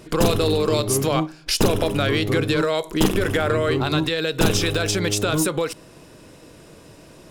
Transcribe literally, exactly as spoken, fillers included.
Продал уродство, чтоб обновить гардероб, гипергорой. А на деле дальше и дальше мечта все больше.